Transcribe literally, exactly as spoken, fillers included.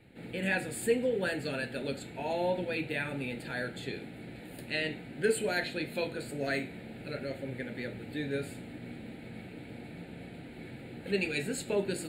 It has a single lens on it that looks all the way down the entire tube. And this will actually focus light. I don't know if I'm going to be able to do this. But anyways, this focuses